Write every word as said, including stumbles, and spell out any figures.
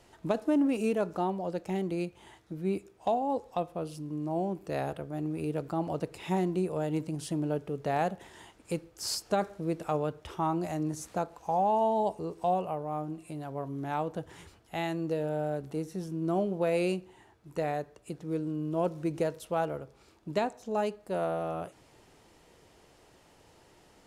But when we eat a gum or the candy, we all of us know that when we eat a gum or the candy or anything similar to that, it's stuck with our tongue and it's stuck all, all around in our mouth. And uh, this is no way that it will not be get swallowed. That's like uh,